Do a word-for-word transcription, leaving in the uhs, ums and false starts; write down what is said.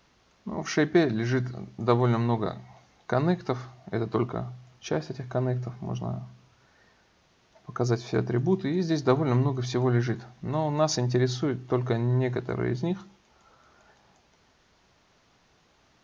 Ну, в шейпе лежит довольно много коннектов. Это только часть этих коннектов. Можно показать все атрибуты. И здесь довольно много всего лежит. Но нас интересует только некоторые из них.